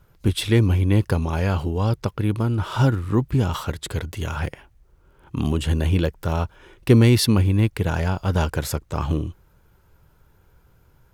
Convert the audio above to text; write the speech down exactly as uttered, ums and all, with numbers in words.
پچھلے مہینے کمایا ہوا تقریباً ہر روپیہ خرچ کر دیا ہے۔ مجھے نہیں لگتا کہ میں اس مہینے کرایہ ادا کر سکتا ہوں۔